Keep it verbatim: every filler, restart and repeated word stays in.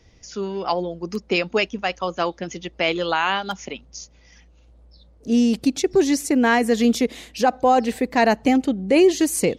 Isso, ao longo do tempo, é que vai causar o câncer de pele lá na frente. E que tipos de sinais a gente já pode ficar atento desde cedo?